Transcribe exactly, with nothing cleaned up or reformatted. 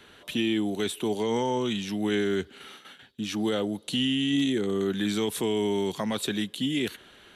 Pied au restaurant, ils jouaient, ils jouaient à hockey, euh, les enfants ramassaient les quilles.